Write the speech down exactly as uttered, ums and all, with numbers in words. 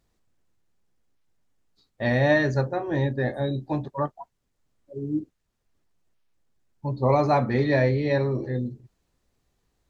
É, exatamente. É, Ele controla, controla as abelhas aí, ele, ele